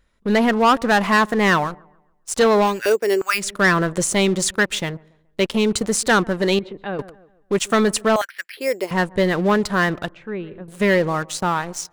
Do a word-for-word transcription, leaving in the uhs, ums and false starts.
When they had walked about half an hour, still along open and waste ground of the same description, they came to the stump of an ancient oak, which from its relics appeared to have been at one time a tree of very large size.